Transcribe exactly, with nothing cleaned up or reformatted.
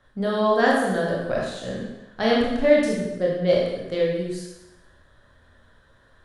No, that's another question. I am prepared to admit that their use